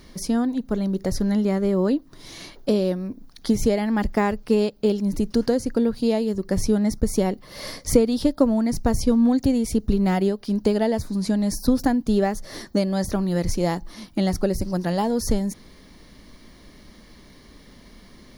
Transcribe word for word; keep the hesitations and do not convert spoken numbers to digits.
y por la invitación el día de hoy. Eh, Quisiera enmarcar que el Instituto de Psicología y Educación Especial se erige como un espacio multidisciplinario que integra las funciones sustantivas de nuestra universidad, en las cuales se encuentran la docencia,